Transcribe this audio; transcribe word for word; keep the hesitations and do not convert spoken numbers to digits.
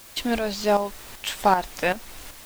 Rozdział czwarty.